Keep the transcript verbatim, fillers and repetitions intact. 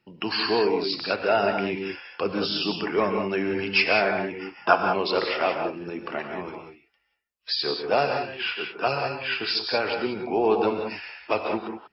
душой с годами под иззубренную мечами, давно заржавленной броней. Все дальше, дальше с каждым годом вокруг